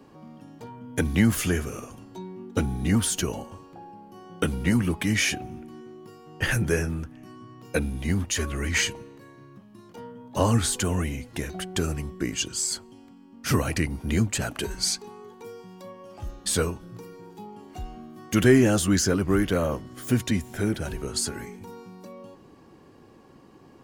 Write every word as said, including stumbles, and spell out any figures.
A new flavor, a new store, a new location, and then a new generation. Our story kept turning pages, writing new chapters. So, today as we celebrate our fifty-third anniversary,